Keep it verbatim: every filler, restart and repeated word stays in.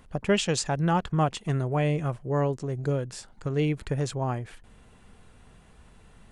Patricius had not much in the way of worldly goods to leave to his wife.